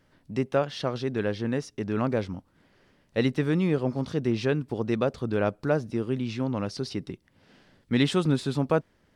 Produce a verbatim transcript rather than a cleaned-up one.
d'État chargée de la jeunesse et de l'engagement. Elle était venue y rencontrer des jeunes pour débattre de la place des religions dans la société. Mais les choses ne se sont pas